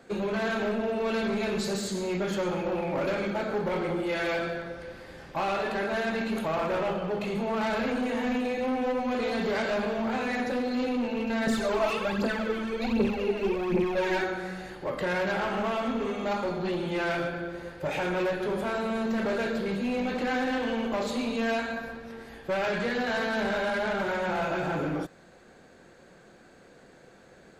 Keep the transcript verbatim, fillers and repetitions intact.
غلام ولم يمسسني بشر ولم أك بغيا قال كذلك قال ربك هو علي هين ولنجعله آية للناس ورحمة منا وكان أمرا مقضيا فحملته فانتبذت به مكانا قصيا فجاءها